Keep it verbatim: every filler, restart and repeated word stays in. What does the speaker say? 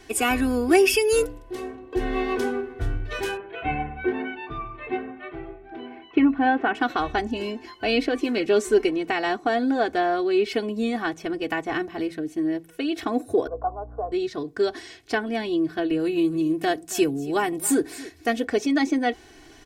加入微声音。听众朋友早上好，欢迎欢迎收听每周四给您带来欢乐的微声音哈。前面给大家安排了一首现在非常火的刚刚出来的一首歌，张靓颖和刘宇宁的九万字。但是可惜呢，现在